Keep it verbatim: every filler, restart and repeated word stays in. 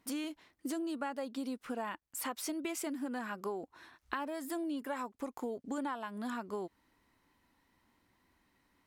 दि जोंनि बादायगिरिफोरा साबसिन बेसेन होनो हागौ आरो जोंनि ग्राहकफोरखौ बोना लांनो हागौ।